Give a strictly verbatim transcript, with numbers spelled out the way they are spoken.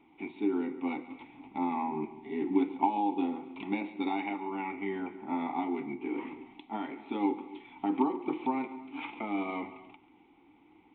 consider it, but um, it, with all the mess that I have around here, uh, I wouldn't do it. All right, so I broke the front uh,